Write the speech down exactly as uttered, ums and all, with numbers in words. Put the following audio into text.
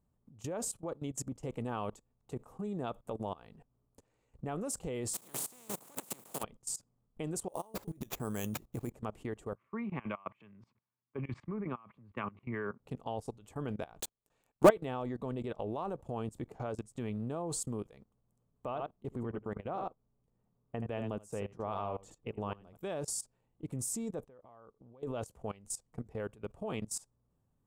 just what needs to be taken out to clean up the line. Now in this case, you're seeing quite a few points, and this will all be determined if we come up here to our freehand options. The new smoothing options down here can also determine that. Right now, you're going to get a lot of points because it's doing no smoothing. But if we were to bring it up, and then let's say draw out a line like this, you can see that there are way less points compared to the points